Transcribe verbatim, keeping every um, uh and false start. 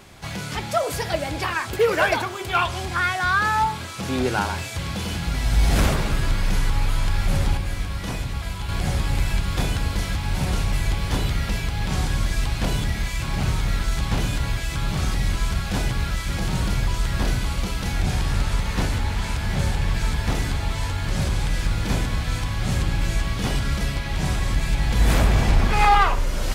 他就是个人渣。凭啥你这闺女啊？您开喽！第一来来。